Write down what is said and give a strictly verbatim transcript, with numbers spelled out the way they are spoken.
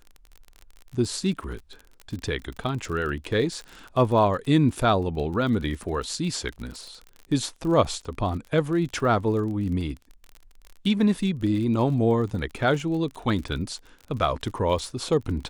The secret, to take a contrary case, of our infallible remedy for seasickness is thrust upon every traveller we meet, even if he be no more than a casual acquaintance about to cross the Serpentine.